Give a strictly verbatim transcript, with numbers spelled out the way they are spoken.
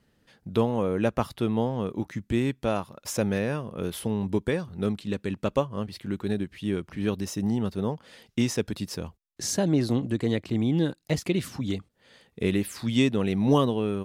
dans euh, l'appartement euh, occupé par sa mère, euh, son beau-père, un homme qu'il appelle papa, hein, puisqu'il le connaît depuis euh, plusieurs décennies maintenant, et sa petite sœur. Sa maison de Gagnac-les-Mines, est-ce qu'elle est fouillée ? Elle est fouillée dans les moindres